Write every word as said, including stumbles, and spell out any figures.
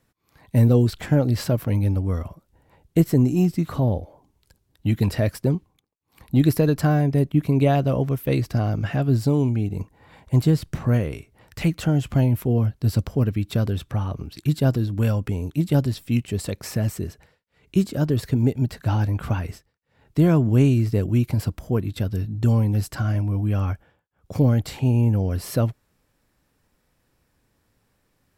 and those currently suffering in the world. It's an easy call. You can text them. You can set a time that you can gather over FaceTime, have a Zoom meeting, and just pray. Take turns praying for the support of each other's problems, each other's well-being, each other's future successes, each other's commitment to God and Christ. There are ways that we can support each other during this time where we are quarantined or self